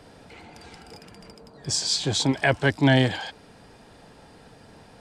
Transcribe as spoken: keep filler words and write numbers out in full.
This is just an epic night.